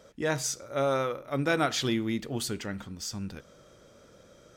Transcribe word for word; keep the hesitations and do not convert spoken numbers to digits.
Yes, uh, and then actually we also drank on the Sunday.